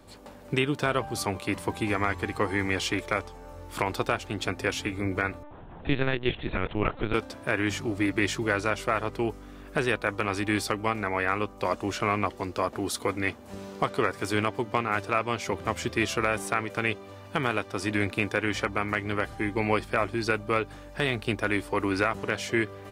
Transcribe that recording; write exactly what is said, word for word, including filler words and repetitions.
Délutánra huszonkét fokig emelkedik a hőmérséklet. Fronthatás nincsen térségünkben. tizenegy és tizenöt óra között erős u vé bé sugárzás várható, ezért ebben az időszakban nem ajánlott tartósan a napon tartózkodni. A következő napokban általában sok napsütésre lehet számítani, emellett az időnként erősebben megnövekvő gomoly felhőzetből helyenként előfordul záporeső,